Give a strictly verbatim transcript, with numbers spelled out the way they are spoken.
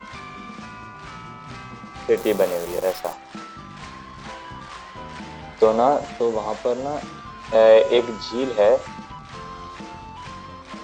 City बनी हुई है ऐसा। तो ना तो वहाँ पर ना एक झील है